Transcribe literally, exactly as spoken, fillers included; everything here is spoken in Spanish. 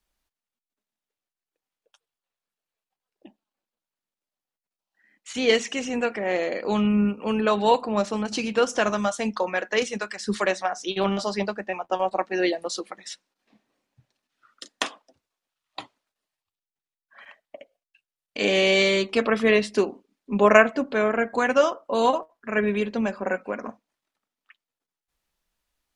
Sí, es que siento que un, un lobo, como son más chiquitos, tarda más en comerte y siento que sufres más. Y un oso siento que te mata más rápido y ya no sufres. Eh, ¿qué prefieres tú? ¿Borrar tu peor recuerdo o revivir tu mejor recuerdo?